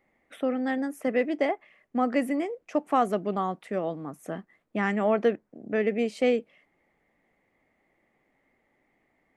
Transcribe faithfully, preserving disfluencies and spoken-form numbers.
Sorunlarının sebebi de magazinin çok fazla bunaltıyor olması. Yani orada böyle bir şey